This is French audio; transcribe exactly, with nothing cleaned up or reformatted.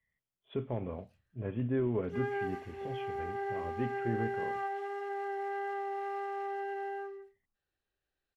Cependant, la vidéo a depuis été censurée par Victory Records.